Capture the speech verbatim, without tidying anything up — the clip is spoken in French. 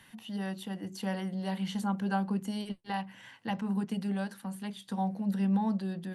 Puis, heu, tu as des tu as la la richesse un peu d'un côté, la la pauvreté de l'autre. Enfin, c'est là que tu te rends compte vraiment de de